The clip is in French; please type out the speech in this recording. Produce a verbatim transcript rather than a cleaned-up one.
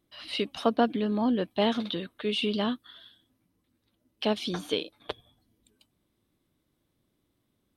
fut probablement le père de Kujula Kaffiset.